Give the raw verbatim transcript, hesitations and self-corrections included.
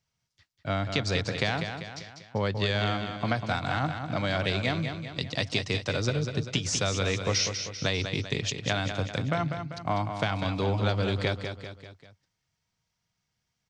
Képzeljétek el, hogy a Metánál nem olyan régen, egy, egy-két héttel ezelőtt egy tíz százalékos leépítést jelentettek be a felmondó levelüket.